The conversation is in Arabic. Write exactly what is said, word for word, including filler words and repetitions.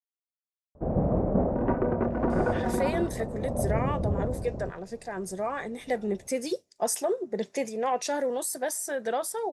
حرفيا في كلية زراعة ده معروف جدا على فكرة. عن زراعة ان احنا بنبتدي اصلا بنبتدي نقعد شهر ونص بس دراسة،